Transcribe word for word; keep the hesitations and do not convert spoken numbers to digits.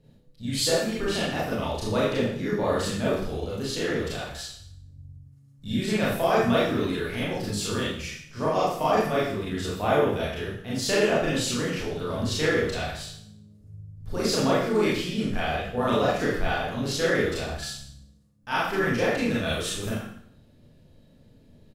Use seventy percent ethanol to wipe down ear bars and mouth hold of the stereotax. Using a five microliter Hamilton syringe, draw up five microliters of viral vector and set it up in a syringe holder on the stereotax. Place a microwave heating pad or an electric pad on the stereotax. After injecting the mouse with an